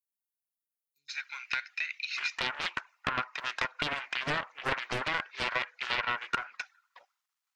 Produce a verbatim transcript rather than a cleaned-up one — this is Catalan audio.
Punts de contacte i sistèmic amb activitat preventiva, guaridora i erradicant.